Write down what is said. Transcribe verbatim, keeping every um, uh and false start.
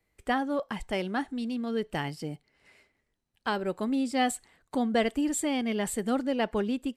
hasta el más mínimo detalle. Abro comillas, convertirse en el hacedor de la política